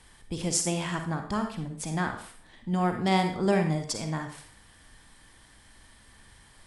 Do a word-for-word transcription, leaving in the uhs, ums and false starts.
because they have not documents enough, nor men learned enough.